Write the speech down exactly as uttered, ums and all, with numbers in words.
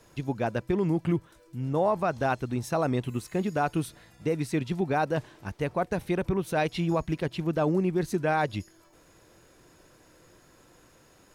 divulgada pelo núcleo, nova data do ensalamento dos candidatos deve ser divulgada até quarta-feira pelo site e o aplicativo da universidade.